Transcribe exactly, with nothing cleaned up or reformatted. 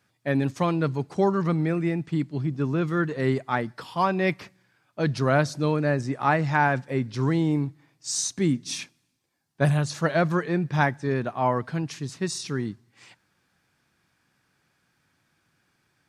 And in front of a quarter of a million people, he delivered an iconic address known as the I Have a Dream speech that has forever impacted our country's history.